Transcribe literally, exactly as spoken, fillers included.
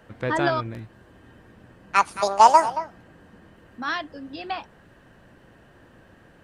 पहचान नहीं। आप सिंगल हो? मार दूंगी मैं।